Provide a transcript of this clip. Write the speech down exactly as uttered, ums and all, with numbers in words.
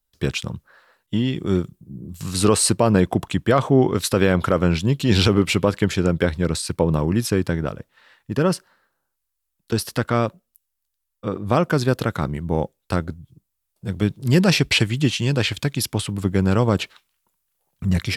pieczną. I z rozsypanej kubki piachu wstawiałem krawężniki, żeby przypadkiem się ten piach nie rozsypał na ulicę i tak dalej. I teraz to jest taka walka z wiatrakami, bo tak jakby nie da się przewidzieć i nie da się w taki sposób wygenerować jakichś